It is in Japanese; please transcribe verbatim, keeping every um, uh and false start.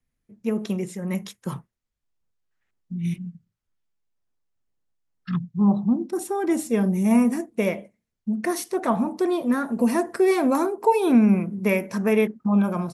料金ですよね、きっと。ね。あ、もう本当そうですよね。だって、昔とか本当にな、ごひゃくえん、ワンコインで食べれるものがもう